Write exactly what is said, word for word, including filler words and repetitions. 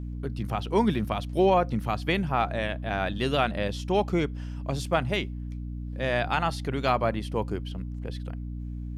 din fars onkel, din fars bror, din fars ven har, er, er lederen af Storkøb, og så spørger han, hey, uh, Anders, kan du ikke arbejde i Storkøb som flæskesteg?